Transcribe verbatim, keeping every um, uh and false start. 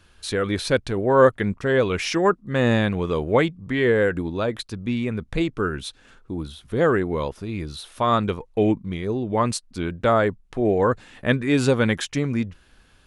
Sally set to work and trailed a short man with a white beard who likes to be in the papers, who is very wealthy, is fond of oatmeal, wants to die poor, and is of an extremely